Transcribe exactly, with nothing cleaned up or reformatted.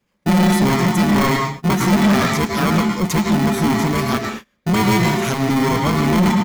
สวยจริงๆเลยเมื่อคืนเช็คเอาท์เช็คอินเมื่อคืนใช่ไหมครับไม่ได้ทันดูเลยเพราะมัน